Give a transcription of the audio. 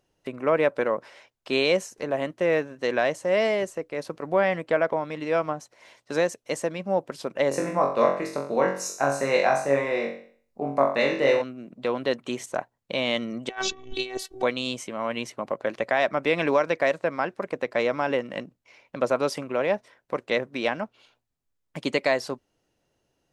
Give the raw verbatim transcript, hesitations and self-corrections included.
sin gloria, pero que es el agente de la S S, que es súper bueno y que habla como mil idiomas. Entonces, ese mismo, perso- ese mismo actor, Christoph Waltz, hace, hace un papel de un, de un dentista en Django y es buenísimo, buenísimo papel. Te cae, más bien en lugar de caerte mal, porque te caía mal en, en, en Bastardos sin Gloria, porque es villano, aquí te cae